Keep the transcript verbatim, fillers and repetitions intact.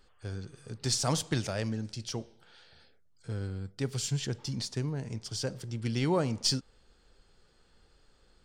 øh, det samspil, der er mellem de to. Øh, derfor synes jeg, at din stemme er interessant, fordi vi lever i en tid,